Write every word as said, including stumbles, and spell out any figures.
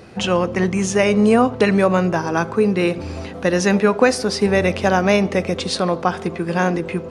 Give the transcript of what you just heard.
del disegno del mio mandala, quindi per esempio questo si vede chiaramente che ci sono parti più grandi, più